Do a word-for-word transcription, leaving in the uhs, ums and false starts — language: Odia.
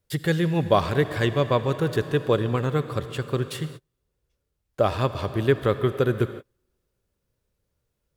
ଆଜିକାଲି ମୁଁ ବାହାରେ ଖାଇବା ବାବଦ ଯେତେ ପରିମାଣର ଖର୍ଚ୍ଚ କରୁଛି, ତାହା ଭାବିଲେ ପ୍ରକୃତରେ ଦୁଃ